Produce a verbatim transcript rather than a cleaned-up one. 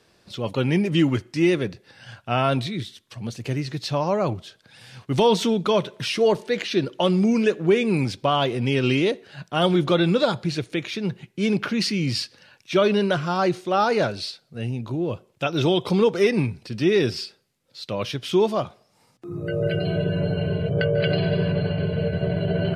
So I've got an interview with David, and he's promised to get his guitar out. We've also got short fiction On Moonlit Wings by Anil Lay, and we've got another piece of fiction, Ian Creasy's Joining the High Flyers. There you go. That is all coming up in today's Starship Sofa.